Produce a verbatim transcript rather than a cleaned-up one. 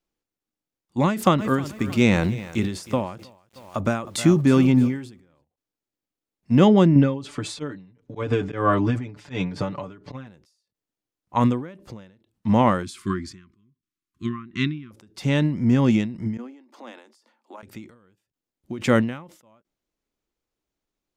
Life on Earth began, it is thought, about two billion years ago. No one knows for certain whether there are living things on other planets. On the red planet, Mars, for example, or on any of the ten million million planets like the Earth, which are now thought